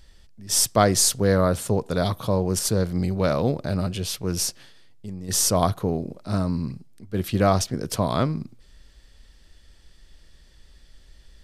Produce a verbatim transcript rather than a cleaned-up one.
this space where I thought that alcohol was serving me well, and I just was in this cycle. Um, but if you'd asked me at the time,